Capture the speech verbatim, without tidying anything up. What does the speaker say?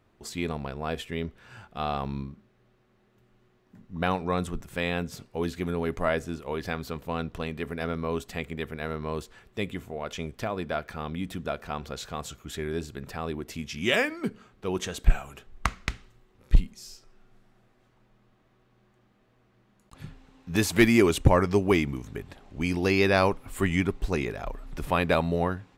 We'll see it on my live stream. Um, mount runs with the fans, always giving away prizes, always having some fun, playing different M M Os, tanking different M M Os. Thank you for watching. Tally dot com, YouTube dot com slash Console Crusader. This has been Tally with T G N. Double chest pound. Peace. This video is part of the Way movement. We lay it out for you to play it out. To find out more,